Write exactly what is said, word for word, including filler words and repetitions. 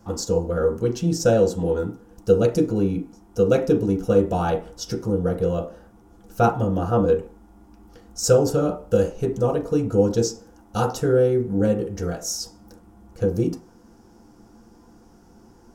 store where a witchy saleswoman, delectably, delectably played by Strickland regular Fatma Muhammad, sells her the hypnotically gorgeous Attiere red dress. Kavit